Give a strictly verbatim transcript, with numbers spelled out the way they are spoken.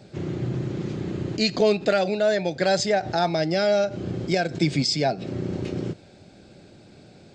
y contra una democracia amañada y artificial.